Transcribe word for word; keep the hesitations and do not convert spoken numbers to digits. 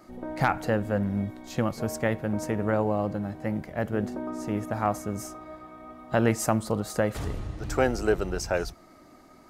captive and she wants to escape and see the real world, and I think Edward sees the house as at least some sort of safety. The twins live in this house.